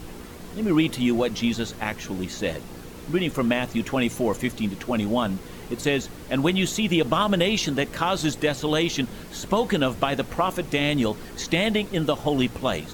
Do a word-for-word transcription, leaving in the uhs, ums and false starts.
Let me read to you what Jesus actually said. Reading from Matthew twenty-four, fifteen to twenty-one, it says, "And when you see the abomination that causes desolation, spoken of by the prophet Daniel, standing in the holy place,